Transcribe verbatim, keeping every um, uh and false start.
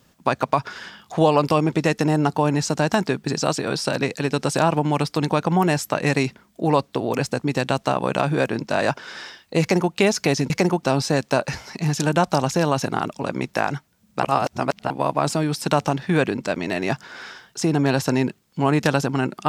vaikkapa huollon toimenpiteiden ennakoinnissa tai tämän tyyppisissä asioissa. Eli, eli tota, se arvo muodostuu niin kuin aika monesta eri ulottuvuudesta, että miten dataa voidaan hyödyntää. Ja ehkä niin kuin keskeisin ehkä niin kuin on se, että eihän sillä datalla sellaisenaan ole mitään välttämättä, vaan se on just se datan hyödyntäminen. Ja siinä mielessä niin mulla on itsellä semmoinen